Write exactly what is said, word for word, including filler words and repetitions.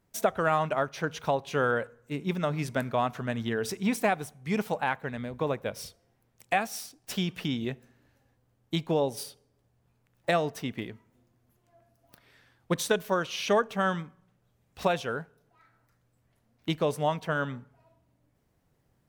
stuck around our church culture, even though he's been gone for many years. He used to have this beautiful acronym. It would go like this: S T P equals L T P, which stood for short-term pleasure equals long-term